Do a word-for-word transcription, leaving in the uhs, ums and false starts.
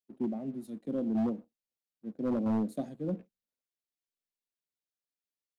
يبقى عنده ذاكرة للغة، ذاكرة لغوية، صح كده؟